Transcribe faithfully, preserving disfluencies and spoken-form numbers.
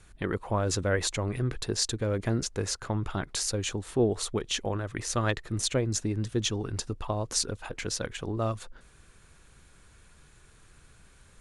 It requires a very strong impetus to go against this compact social force which, on every side, constrains the individual into the paths of heterosexual love.